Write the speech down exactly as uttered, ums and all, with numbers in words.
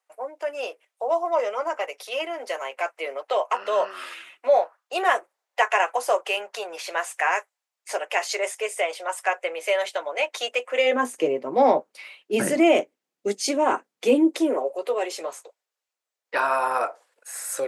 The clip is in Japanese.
本当にほぼほぼ世の中で消えるんじゃないかっていうのと、あともう今だからこそ現金にしますか、そのキャッシュレス決済にしますかって店の人もね聞いてくれますけれども、いずれうちは現金はお断りしますと。いやー、そ